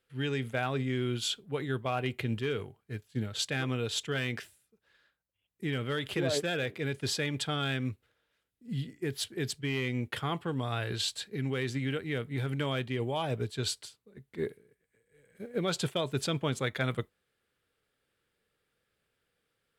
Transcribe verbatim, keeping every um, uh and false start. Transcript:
really values what your body can do. It's, you know, stamina, strength, you know, very kinesthetic. Right. And at the same time, it's it's being compromised in ways that you don't, you know, you have no idea why, but just like, it must have felt at some points like kind of a